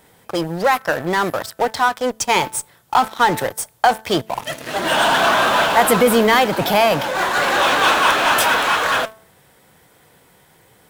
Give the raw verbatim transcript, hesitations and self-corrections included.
Record numbers. We're talking tens of hundreds of people. That's a busy night at the Keg.